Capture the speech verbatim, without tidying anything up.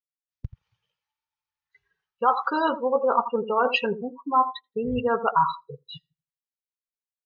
Jochke wurde auf dem deutschen Buchmarkt weniger beachtet.